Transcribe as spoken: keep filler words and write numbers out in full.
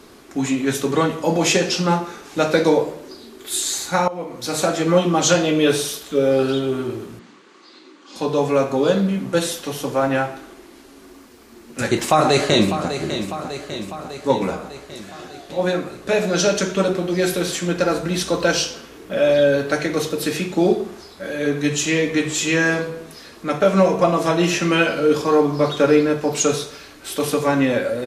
Później jest to broń obosieczna, dlatego całe, w zasadzie moim marzeniem jest e, hodowla gołębi bez stosowania takiej twardej chemii. W ogóle. Powiem, pewne rzeczy, które produkuje, to jesteśmy teraz blisko też e, takiego specyfiku, e, gdzie, gdzie na pewno opanowaliśmy choroby bakteryjne poprzez stosowanie